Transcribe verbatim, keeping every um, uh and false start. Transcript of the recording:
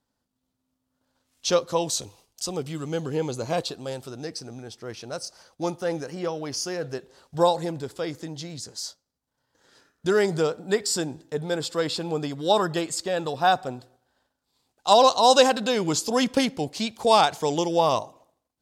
Chuck Colson. Some of you remember him as the hatchet man for the Nixon administration. That's one thing that he always said that brought him to faith in Jesus. During the Nixon administration, when the Watergate scandal happened, all, all they had to do was three people keep quiet for a little while.